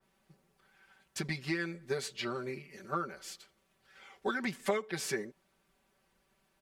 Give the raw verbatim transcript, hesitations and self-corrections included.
to begin this journey in earnest. We're going to be focusing